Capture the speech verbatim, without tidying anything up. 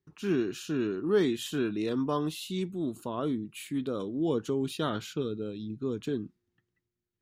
治是瑞士联邦西部法语区的沃州下设的一个镇。